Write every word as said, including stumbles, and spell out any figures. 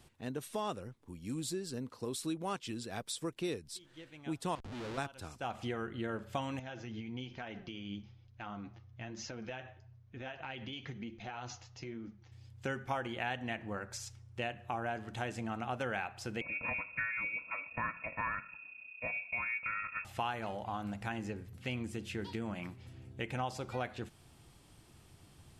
and a father who uses and closely watches apps for kids. We talk via laptop. Stuff. Your your phone has a unique I D, um, and so that that I D could be passed to third-party ad networks that are advertising on other apps, so they file on the kinds of things that you're doing. It can also collect your